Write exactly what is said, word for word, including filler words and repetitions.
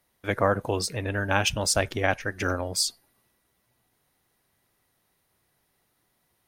Scientific articles in international psychiatric journals.